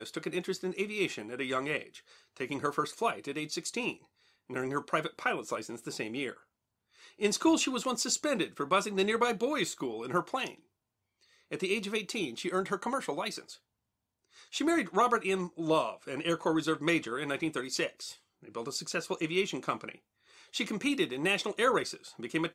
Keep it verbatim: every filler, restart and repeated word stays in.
took an interest in aviation at a young age, taking her first flight at age sixteen, and earning her private pilot's license the same year. In school, she was once suspended for buzzing the nearby boys' school in her plane. At the age of eighteen, she earned her commercial license. She married Robert M. Love, an Air Corps Reserve major, in nineteen thirty-six. They built a successful aviation company. She competed in national air races and became a